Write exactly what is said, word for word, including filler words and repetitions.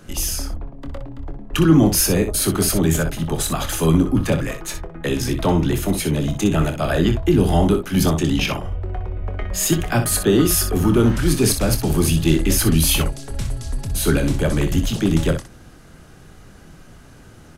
Tout le monde sait ce que sont les applis pour smartphone ou tablette. Elles étendent les fonctionnalités d'un appareil et le rendent plus intelligent. Seek App Space vous donne plus d'espace pour vos idées et solutions. Cela nous permet d'équiper les capteurs